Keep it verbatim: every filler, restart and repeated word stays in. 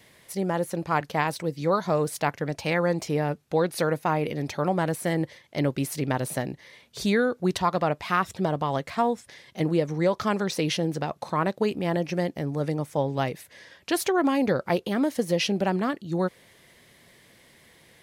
City Medicine podcast with your host, Doctor Matea Rentia, board certified in internal medicine and obesity medicine. Here, we talk about a path to metabolic health, and we have real conversations about chronic weight management and living a full life. Just a reminder, I am a physician, but I'm not your